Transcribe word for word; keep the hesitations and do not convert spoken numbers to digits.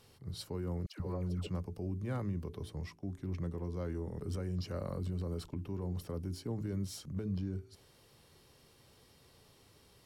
swoją działalność zaczyna popołudniami, bo to są szkółki różnego rodzaju, zajęcia związane z kulturą, z tradycją, więc będzie